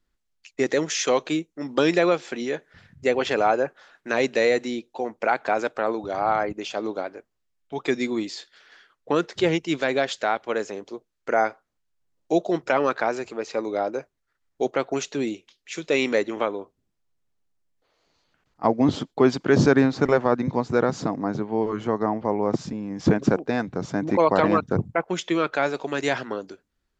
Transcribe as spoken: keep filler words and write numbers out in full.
Dei até um choque, um banho de água fria, de água gelada, na ideia de comprar casa para alugar e deixar alugada. Por que eu digo isso? Quanto que a gente vai gastar, por exemplo, para ou comprar uma casa que vai ser alugada, ou para construir? Chuta aí em média um valor. Algumas coisas precisariam ser levadas em consideração, mas eu vou jogar um valor assim, cento e setenta, Vamos colocar uma cento e quarenta. para construir uma casa como a de Armando.